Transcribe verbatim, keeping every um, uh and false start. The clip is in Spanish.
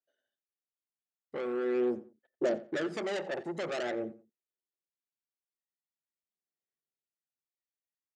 Eh, la, la hice medio cortito para,